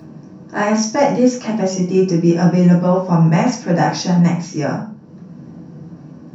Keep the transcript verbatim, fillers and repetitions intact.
I expect this capacity to be available for mass production next year.